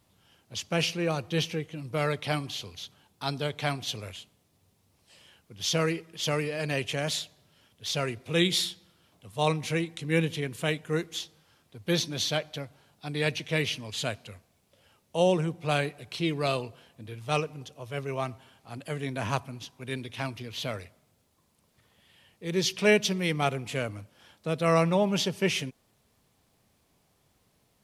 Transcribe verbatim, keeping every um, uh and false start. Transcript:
especially our district and borough councils and their councillors. With the Surrey, Surrey N H S, the Surrey Police, the voluntary, community and faith groups, the business sector and the educational sector, all who play a key role in the development of everyone and everything that happens within the county of Surrey. It is clear to me, Madam Chairman, that there are enormous efficiencies